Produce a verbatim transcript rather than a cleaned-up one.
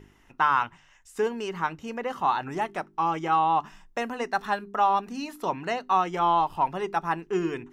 ต่างๆซึ่งมีทั้งที่ไม่ได้ขออนุญาตกับอย.เป็นผลิตภัณฑ์ปลอมที่สวมเลขอย.ของผลิตภัณฑ์อื่น